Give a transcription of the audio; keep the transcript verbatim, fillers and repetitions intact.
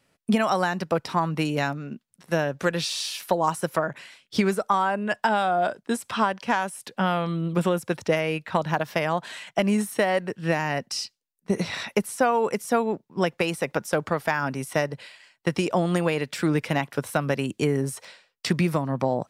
You know, Alain de Botton, the um, the British philosopher, he was on uh, this podcast um, with Elizabeth Day called How to Fail, and he said that it's so it's so like basic but so profound. He said that the only way to truly connect with somebody is to be vulnerable